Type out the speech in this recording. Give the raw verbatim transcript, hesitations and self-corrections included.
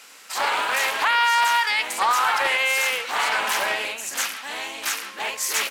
Some pain, heartaches and pains makes me